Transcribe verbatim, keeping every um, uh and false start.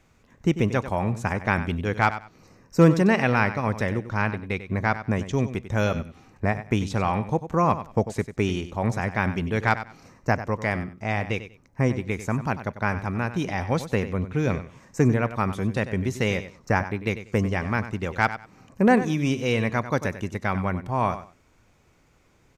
ที่เป็นเจ้าของสายการบินด้วยครับส่วน China Airlines ก็เอาใจลูกค้าเด็กๆนะครับในช่วงปิดเทอมและปีฉลองครบรอบหกสิบปีของสายการบินด้วยครับจัดโปรแกรมแอร์เด็กให้เด็กๆสัมผัสกับการทำหน้าที่แอร์โฮสเตสบนเครื่องซึ่งได้รับความสนใจเป็นพิเศษจากเด็กๆเป็นอย่างมากทีเดียวครับทางด้าน อี วี เอ นะครับก็จัดกิจกรรมวันพ่อ